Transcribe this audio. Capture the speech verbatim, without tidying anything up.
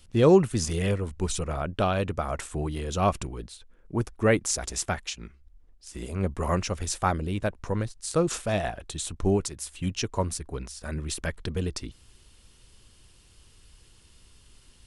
The old vizier of Bussorah died about four years afterwards, with great satisfaction, seeing a branch of his family that promised so fair to support its future consequence and respectability.